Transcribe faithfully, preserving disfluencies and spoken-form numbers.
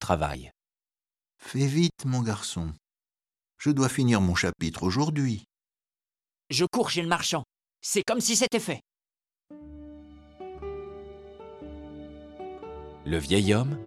travail. Fais vite, mon garçon. Je dois finir mon chapitre aujourd'hui. Je cours chez le marchand. C'est comme si c'était fait. Le vieil homme